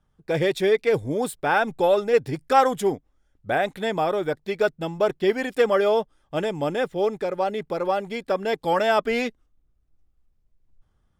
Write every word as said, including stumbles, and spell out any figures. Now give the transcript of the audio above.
કહે છે કે, હું સ્પેમ કોલને ધિક્કારું છું. બેંકને મારો વ્યક્તિગત નંબર કેવી રીતે મળ્યો અને મને ફોન કરવાની પરવાનગી તમને કોણે આપી?